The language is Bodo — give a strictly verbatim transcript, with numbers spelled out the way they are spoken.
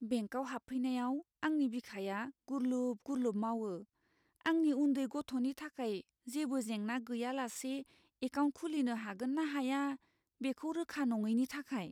बेंकआव हाबफैनायाव आंनि बिखाया गुरलुब गुरलुब मावो। आंनि उन्दै गथ'नि थाखाय जेबो जेंना गैयालासे एकाउन्ट खुलिनो हागोन ना हाया बेखौ रोखा नङैनि थाखाय।